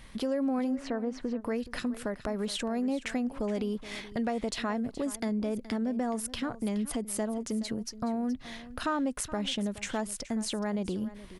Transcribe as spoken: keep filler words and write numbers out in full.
Regular morning service was a great comfort by restoring their tranquility, and by the time it was ended, Emma Bell's countenance had settled into its own calm expression of trust and serenity.